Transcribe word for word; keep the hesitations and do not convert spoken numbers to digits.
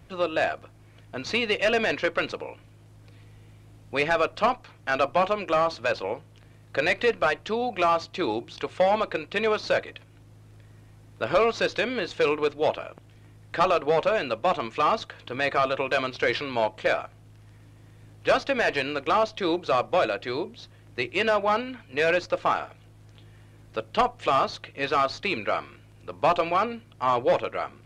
to the lab and see the elementary principle. We have a top and a bottom glass vessel connected by two glass tubes to form a continuous circuit. The whole system is filled with water, colored water in the bottom flask to make our little demonstration more clear. Just imagine the glass tubes are boiler tubes, the inner one nearest the fire. The top flask is our steam drum, the bottom one our water drum.